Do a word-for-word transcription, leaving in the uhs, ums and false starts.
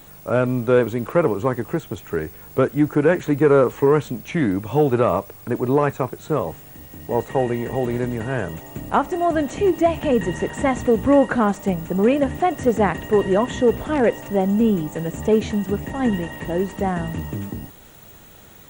and uh, it was incredible. It was like a Christmas tree. But you could actually get a fluorescent tube, hold it up, and it would light up itself whilst holding it, holding it in your hand. After more than two decades of successful broadcasting, the Marine Offences Act brought the offshore pirates to their knees, and the stations were finally closed down.